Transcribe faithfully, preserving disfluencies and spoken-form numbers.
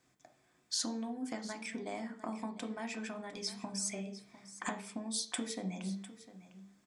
Son nom vernaculaire rend hommage au journaliste français Alphonse Toussenel.